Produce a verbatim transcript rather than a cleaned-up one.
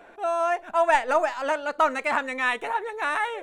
เฮ้ยเอาแหวะแล้วแหวะแล้วตอนนั้นแกทำยังไงแกทำยังไง